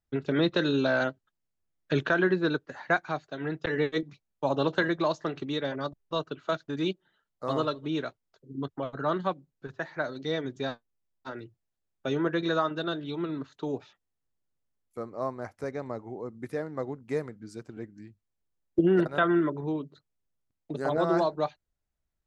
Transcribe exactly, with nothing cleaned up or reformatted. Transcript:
من كمية ال- الكالوريز اللي بتحرقها في تمرينة الرجل، وعضلات الرجل أصلا كبيرة، يعني عضلة الفخذ دي عضلة اه. كبيرة، لما تمرنها بتحرق جامد يعني. فيوم الرجل ده عندنا اليوم المفتوح. فم اه محتاجة مجهود، بتعمل مجهود جامد بالذات الرجل دي. مم، يعني أنا- بتعمل مجهود، يعني بتعوضه انا بقى براحتك.